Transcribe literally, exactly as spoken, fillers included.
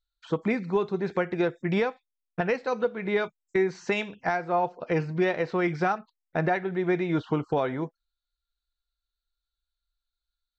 So please go through this particular P D F, and rest of the P D F is same as of S B I S O exam, and that will be very useful for you.